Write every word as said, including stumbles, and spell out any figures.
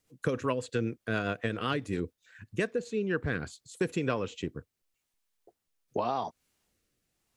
Coach Ralston uh, and I do, get the senior pass. It's fifteen dollars cheaper. Wow.